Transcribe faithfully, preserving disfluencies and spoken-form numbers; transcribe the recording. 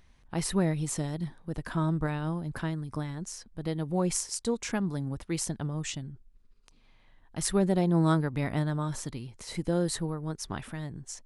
"I swear," he said, with a calm brow and kindly glance, but in a voice still trembling with recent emotion, "I swear that I no longer bear animosity to those who were once my friends.